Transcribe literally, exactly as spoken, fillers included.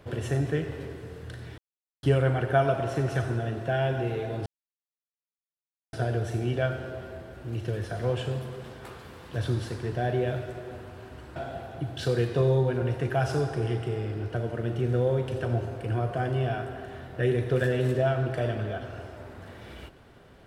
Presente. Quiero remarcar la presencia fundamental de Gonzalo Sibila, ministro de Desarrollo, la subsecretaria, y sobre todo, bueno, en este caso, que es el que nos está comprometiendo hoy, que, estamos, que nos atañe a la directora de INDA, Micaela Melgar.